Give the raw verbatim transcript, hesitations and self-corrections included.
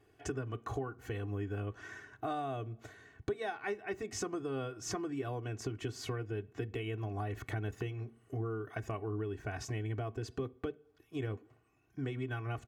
to the McCourt family, though. Um, but yeah, I, I think some of the some of the elements of just sort of the, the day in the life kind of thing were I thought were really fascinating about this book. But you know, maybe not enough